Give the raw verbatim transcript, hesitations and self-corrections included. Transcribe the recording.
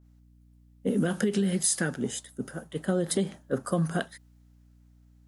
It rapidly established the practicality of compact